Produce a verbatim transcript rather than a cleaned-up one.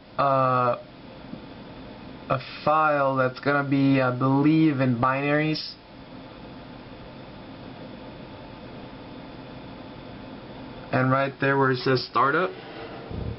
uh, a file that's gonna be, I believe, in binaries. And right there where it says startup,